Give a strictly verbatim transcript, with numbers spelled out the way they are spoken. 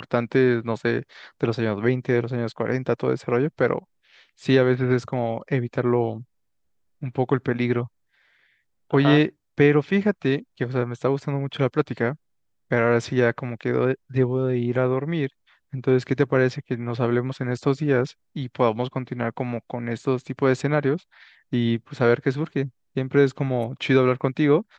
importantes, no sé, de los años veinte, de los años cuarenta, todo ese rollo, pero sí, a veces es como evitarlo un poco el peligro. Ajá. Oye, pero fíjate que, o sea, me está gustando mucho la plática, pero ahora sí ya como que do- debo de ir a dormir. Entonces, ¿qué te parece que nos hablemos en estos días y podamos continuar como con estos tipos de escenarios y pues a ver qué surge? Siempre es como chido hablar contigo